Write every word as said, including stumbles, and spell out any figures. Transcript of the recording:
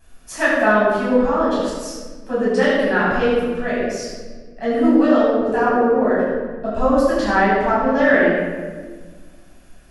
Ten found few apologists, for the dead cannot pay for praise, and who will, without reward, oppose the tide of popularity?